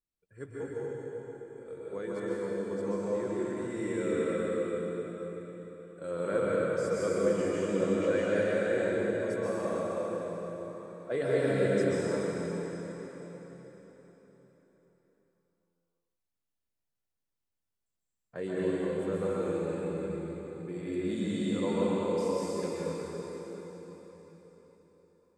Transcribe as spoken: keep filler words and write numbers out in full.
هيب هوب كويس بس ما كتير في آه، راب بس الراب مش مش أي حاجة يعني بسمع أي حاجة اللي بسمعها. أيوة فعلا بيليه رونق خاص كده.